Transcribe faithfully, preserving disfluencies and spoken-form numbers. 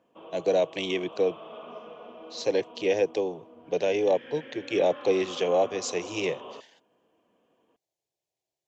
अगर आपने ये विकल्प सेलेक्ट किया है तो बधाई हो आपको, क्योंकि आपका ये जो जवाब है सही है।